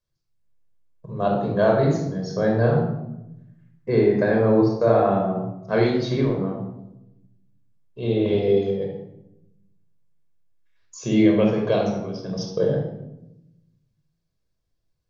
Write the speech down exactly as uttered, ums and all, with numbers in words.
Martin Garrix, me suena. Eh, también me gusta Avicii, bueno. Eh, sí, en paz descanse, pues se nos fue.